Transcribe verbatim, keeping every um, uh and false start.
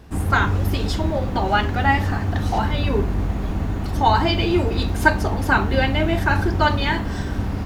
สามสี่ชั่วโมงต่อวันก็ได้ค่ะแต่ขอให้อยู่ขอให้ได้อยู่อีกสักสองสามเดือนได้ไหมคะคือตอนเนี้ย